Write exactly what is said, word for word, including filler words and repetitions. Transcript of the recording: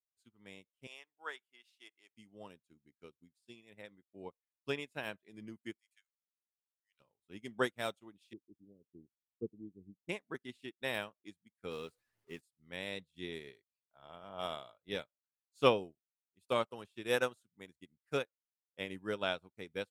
Superman can break his shit if he wanted to because we've seen it happen before plenty of times in the New fifty-two. You know, so he can break Hal Jordan's shit if he wanted to. But the reason he can't break his shit now is because it's magic. Ah, yeah. So he starts throwing shit at him. Superman is getting cut, and he realized, okay, best